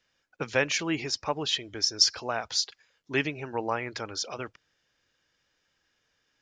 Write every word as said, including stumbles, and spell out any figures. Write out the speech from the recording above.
Eventually his publishing business collapsed, leaving him reliant on his other